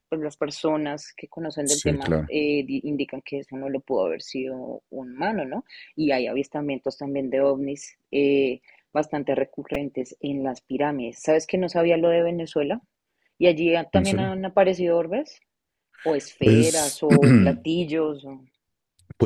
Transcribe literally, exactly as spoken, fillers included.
pues las personas que conocen del Sí, tema claro. eh, di- indican que eso no lo pudo haber sido un humano, ¿no? Y hay avistamientos también de ovnis eh, bastante recurrentes en las pirámides. ¿Sabes que no sabía lo de Venezuela? Y allí ha- ¿En también serio? han aparecido orbes, o esferas, Pues, o platillos. o-